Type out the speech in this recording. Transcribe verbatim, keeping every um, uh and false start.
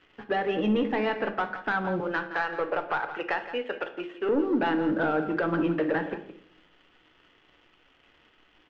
Dari ini saya terpaksa menggunakan beberapa aplikasi seperti Zoom dan uh, juga mengintegrasi